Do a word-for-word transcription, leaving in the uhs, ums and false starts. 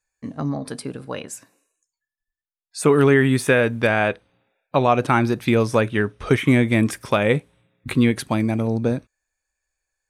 in a multitude of ways. So earlier you said that a lot of times it feels like you're pushing against clay. Can you explain that a little bit?